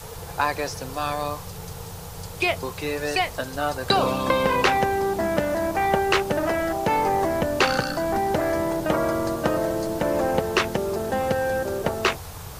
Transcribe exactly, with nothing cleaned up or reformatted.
I guess tomorrow Get we'll give it set, another go. go.